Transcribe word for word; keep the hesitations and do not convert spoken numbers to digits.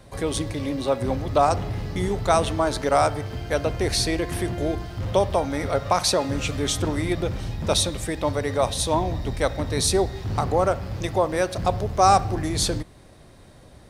porque os inquilinos haviam mudado, e o caso mais grave é da terceira, que ficou totalmente, parcialmente destruída. Está sendo feita uma averiguação do que aconteceu. Agora, Nicomedes, a, a polícia